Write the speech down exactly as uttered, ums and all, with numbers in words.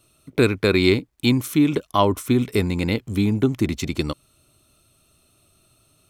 ടെറിട്ടറിയെ Enfield, outfield എന്നിങ്ങനെ വീണ്ടും തിരിച്ചിരിക്കുന്നു.